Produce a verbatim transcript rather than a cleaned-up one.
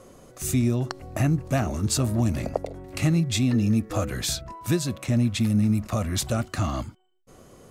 feel, and balance of winning. Kenny Giannini Putters. Visit Kenny Giannini Putters dot com.